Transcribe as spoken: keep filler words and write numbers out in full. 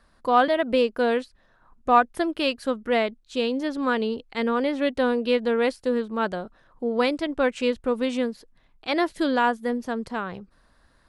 called at a baker's, bought some cakes of bread, changed his money, and on his return gave the rest to his mother, who went and purchased provisions enough to last them some time.